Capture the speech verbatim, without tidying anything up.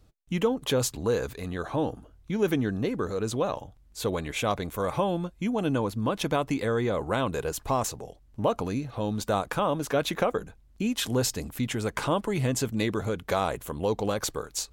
You don't just live in your home, you live in your neighborhood as well. So when you're shopping for a home, you want to know as much about the area around it as possible. Luckily, Homes dot com has got you covered. Each listing features a comprehensive neighborhood guide from local experts,